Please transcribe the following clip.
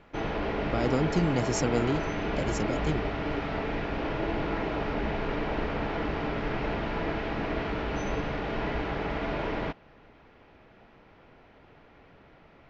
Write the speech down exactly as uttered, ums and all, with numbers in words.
But I don't think necessarily that is a bad thing.